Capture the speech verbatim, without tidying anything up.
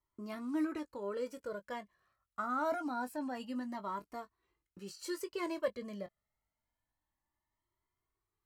ഞങ്ങളുടെ കോളേജ് തുറക്കാൻ ആറ് മാസം വൈകുമെന്ന വാർത്ത വിശ്വസിക്കാനേ പറ്റുന്നില്ല.